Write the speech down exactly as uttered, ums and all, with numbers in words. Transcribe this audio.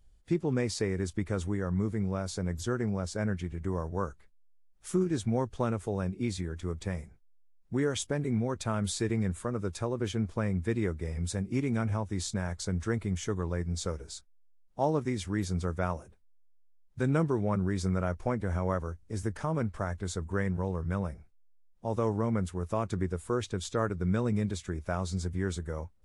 People may say it is because we are moving less and exerting less energy to do our work. Food is more plentiful and easier to obtain. We are spending more time sitting in front of the television playing video games and eating unhealthy snacks and drinking sugar-laden sodas. All of these reasons are valid. The number one reason that I point to, however, is the common practice of grain roller milling. Although Romans were thought to be the first to have started the milling industry thousands of years ago,